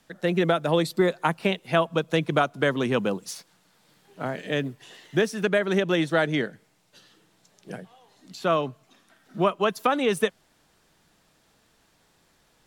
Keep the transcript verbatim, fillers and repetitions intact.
thinking about the Holy Spirit, I can't help but think about the Beverly Hillbillies. All right, and this is the Beverly Hillbillies right here. All right. So what, what's funny is that